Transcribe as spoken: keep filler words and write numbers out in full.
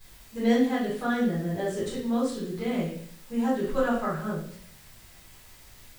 The men had to find them, and as it took most of the day, we had to put off our hunt.